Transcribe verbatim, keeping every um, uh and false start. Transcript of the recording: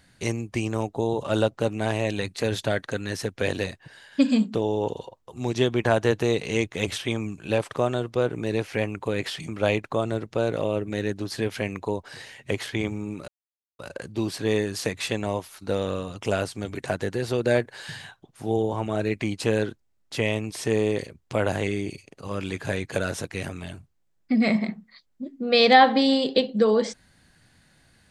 इन तीनों को अलग करना है लेक्चर स्टार्ट करने से पहले, तो मुझे बिठाते थे एक एक्सट्रीम लेफ्ट कॉर्नर पर, मेरे फ्रेंड को एक्सट्रीम राइट कॉर्नर पर, और मेरे दूसरे फ्रेंड को एक्सट्रीम दूसरे सेक्शन ऑफ द क्लास में बिठाते थे, सो दैट वो हमारे टीचर चैन से पढ़ाई और लिखाई करा सके हमें। मेरा भी एक दोस्त